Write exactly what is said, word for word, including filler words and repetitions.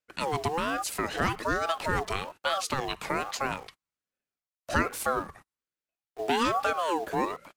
and the demands for high-quality content based on the current trend. Part four. B M W Group